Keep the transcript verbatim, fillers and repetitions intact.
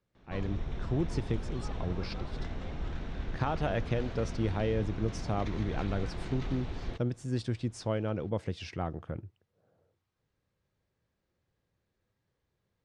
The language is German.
einem Kruzifix ins Auge sticht. Carter erkennt, dass die Haie sie benutzt haben, um die Anlage zu fluten, damit sie sich durch die Zäune an der Oberfläche schlagen können.